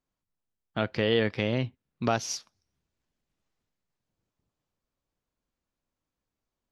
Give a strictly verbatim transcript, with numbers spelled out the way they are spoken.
Ok, ok. Vas.